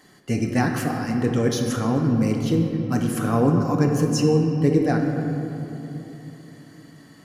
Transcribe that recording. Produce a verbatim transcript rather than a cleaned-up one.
Der Gewerkverein der deutschen Frauen und Mädchen war die Frauenorganisation der Gewerkten.